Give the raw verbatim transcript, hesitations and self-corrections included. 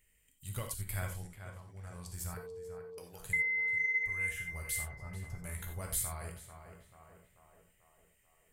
you've got to be careful. One of those design, looking operation website. I need to make a website